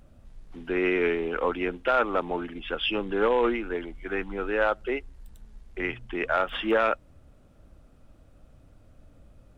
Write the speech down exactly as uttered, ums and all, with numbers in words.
de orientar la movilización de hoy del gremio de A T E este, hacia